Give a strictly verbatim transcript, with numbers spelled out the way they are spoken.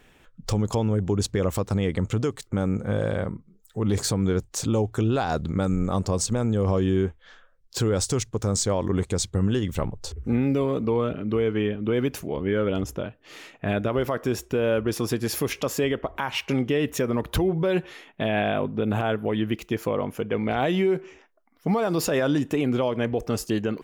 Tommy Conway borde spela för att han är egen produkt, men eh, och liksom du vet, local lad, men Antoine Semenyo har ju, tror jag, störst potential att lyckas i Premier League framåt. Mm, då, då, då, är vi, då är vi två, vi är överens där. Eh, det här var ju faktiskt eh, Bristol Citys första seger på Ashton Gate sedan oktober. Eh, och den här var ju viktig för dem, för de är ju, får man ändå säga, lite indragna i bottenstriden.